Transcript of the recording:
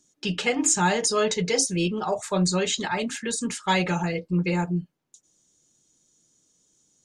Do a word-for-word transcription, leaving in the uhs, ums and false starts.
Die Kennzahl sollte deswegen auch von solchen Einflüssen freigehalten werden.